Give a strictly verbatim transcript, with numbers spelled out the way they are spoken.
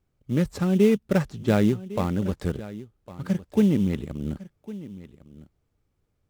مےٚ ژھانڈے پرٮ۪تھ جایہِ پانہٕ ؤتھٕر، مگر کُنہِ میلیم نہٕ۔